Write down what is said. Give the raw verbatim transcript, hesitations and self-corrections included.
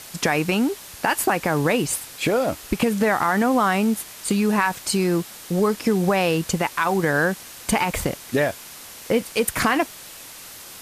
driving, that's like a race. Sure. Because there are no lines, so you have to work your way to the outer to exit. Yeah. It's it's kind of